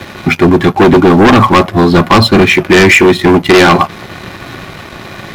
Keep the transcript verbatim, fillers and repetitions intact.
чтобы такой договор охватывал запасы расщепляющегося материала.